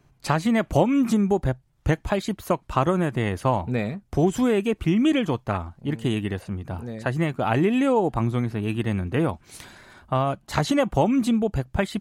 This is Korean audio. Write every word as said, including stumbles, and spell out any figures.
자신의 범진보 백팔십 석 발언에 대해서 네. 보수에게 빌미를 줬다 이렇게 얘기를 했습니다. 네. 자신의 그 알릴레오 방송에서 얘기를 했는데요. 어, 자신의 범진보 백팔십